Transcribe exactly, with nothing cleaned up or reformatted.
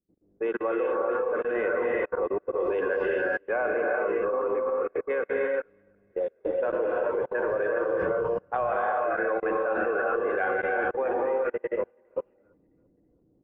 del valor del ternero, producto de la necesidad del agricultor de proteger y usar una reserva de valor, ahora aumentando de manera muy fuerte.